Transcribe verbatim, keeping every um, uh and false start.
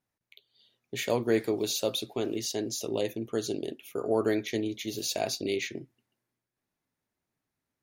Michele Greco was subsequently sentenced to life imprisonment for ordering Chinichi's assassination.